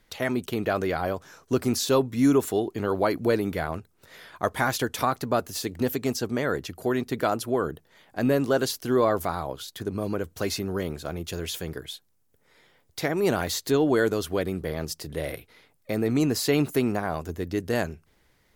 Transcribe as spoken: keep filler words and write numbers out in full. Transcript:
Tammy came down the aisle looking so beautiful in her white wedding gown. Our pastor talked about the significance of marriage according to God's Word, and then led us through our vows to the moment of placing rings on each other's fingers. Tammy and I still wear those wedding bands today, and they mean the same thing now that they did then.